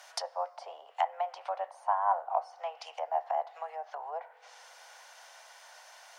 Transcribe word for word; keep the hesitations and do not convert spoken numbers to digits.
dy fod ti yn mynd i fod yn sâl os wneud ti ddim yfed mwy o ddŵr.